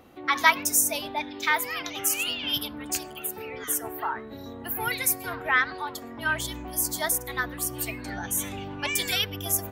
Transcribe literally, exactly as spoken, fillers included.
I'd like to say that it has been an extremely enriching experience so far. Before this program, entrepreneurship was just another subject to us. But today, because of